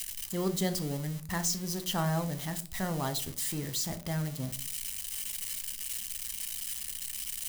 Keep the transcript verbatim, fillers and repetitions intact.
The old gentlewoman, passive as a child and half paralyzed with fear, sat down again.